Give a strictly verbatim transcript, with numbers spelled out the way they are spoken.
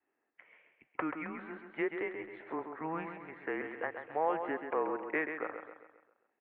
It produces jet engines for cruise missiles and small jet-powered aircraft.